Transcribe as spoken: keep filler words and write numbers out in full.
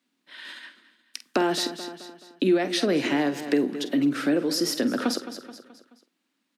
But you actually have built an incredible system across